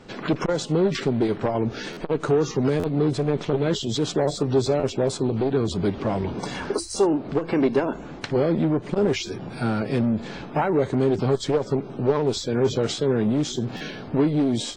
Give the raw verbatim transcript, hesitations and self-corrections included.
Depressed moods can be a problem. And of course, romantic moods and inclinations, just loss of desires, loss of libido is a big problem. So what can be done? Well, you replenish it. Uh, and I recommend at the Hotze Health and Wellness Center, as our center in Houston, we use